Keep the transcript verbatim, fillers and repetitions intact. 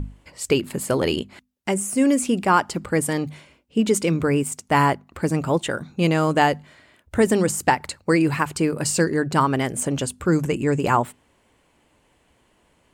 state facility. As soon as he got to prison, he just embraced that prison culture, you know, that prison respect where you have to assert your dominance and just prove that you're the alpha.